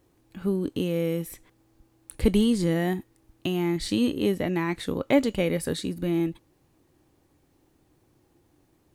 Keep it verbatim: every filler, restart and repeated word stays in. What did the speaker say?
who is Khadijah, and she is an actual educator. So she's been